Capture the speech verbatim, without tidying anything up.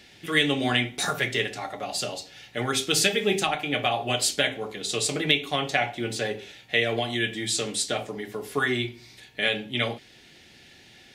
Three in the morning, perfect day to talk about sales. And we're specifically talking about what spec work is. So somebody may contact you and say, hey, I want you to do some stuff for me for free. And, you know,